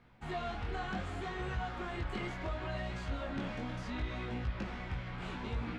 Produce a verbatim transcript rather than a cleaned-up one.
От нас завет пройтись по Млечному пути.